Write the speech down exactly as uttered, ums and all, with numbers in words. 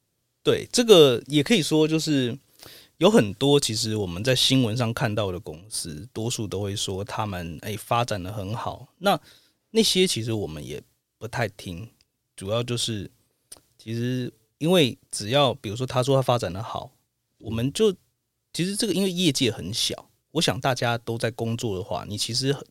对，这个也可以说就是有很多其实我们在新闻上看到的公司，多数都会说他们哎发展得很好，那那些其实我们也不太听，主要就是其实因为只要比如说他说他发展得好，我们就其实这个因为业界很小，我想大家都在工作的话，你其实